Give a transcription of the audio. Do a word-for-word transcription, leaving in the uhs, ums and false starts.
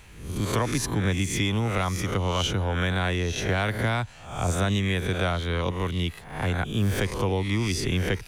tropickú medicínu, v rámci toho vašeho mena je čiarka a za ním je teda, že odborník aj na infektológiu, vy ste infekt,